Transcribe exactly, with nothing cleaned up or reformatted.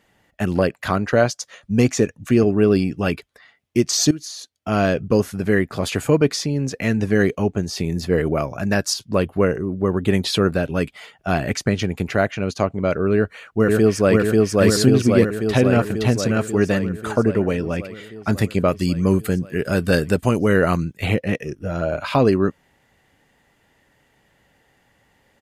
and light contrasts makes it feel really like it suits uh, both the very claustrophobic scenes and the very open scenes very well. And that's like where, where we're getting to sort of that like uh, expansion and contraction I was talking about earlier, where it feels like, it feels like as soon as we get tight enough and tense enough, we're then carted away. Like I'm thinking about the movement, uh, the, the point where um uh, Holly re-